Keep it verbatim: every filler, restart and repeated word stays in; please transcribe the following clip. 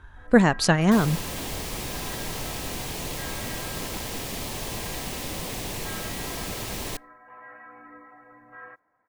Perhaps I am.